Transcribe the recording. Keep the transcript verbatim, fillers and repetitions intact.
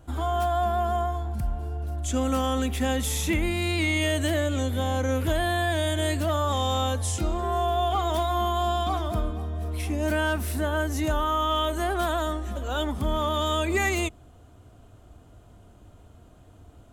چنان کشتی دل غرق نگاهت شد که رفت از یاد من غمهای